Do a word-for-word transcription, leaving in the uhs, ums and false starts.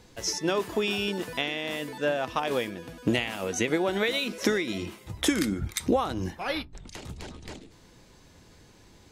a Snow Queen, and the Highwayman. Now, is everyone ready? Three, two, one. Fight!